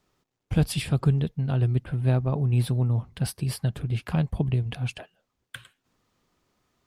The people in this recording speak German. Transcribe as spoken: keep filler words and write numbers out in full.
Plötzlich verkündeten alle Mitbewerber unisono, dass dies natürlich kein Problem darstelle.